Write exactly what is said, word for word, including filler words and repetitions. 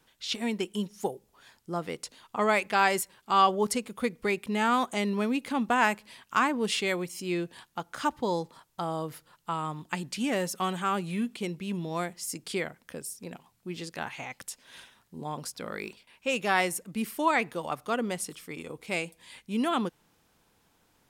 sharing the info. Love it. All right, guys, uh, we'll take a quick break now. And when we come back, I will share with you a couple of um, ideas on how you can be more secure because, you know, we just got hacked. Long story. Hey, guys, before I go, I've got a message for you, okay? You know I'm a